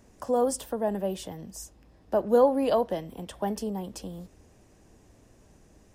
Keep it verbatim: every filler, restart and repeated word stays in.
closed for renovations, but will reopen in twenty nineteen.